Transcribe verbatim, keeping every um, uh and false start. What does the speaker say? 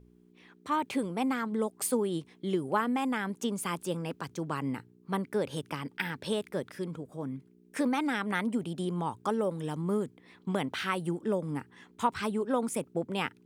พอถึงแม่น้ำลกซุยหรือว่าแม่น้ำจินซาเจียงในปัจจุบันน่ะมันเกิดเหตุการณ์อาเพศเกิดขึ้นทุกคนคือแม่น้ำนั้นอยู่ดีๆหมอกก็ลงแล้วมืดเหมือนพายุลงอ่ะพอพายุลงเสร็จปุ๊บเนี่ย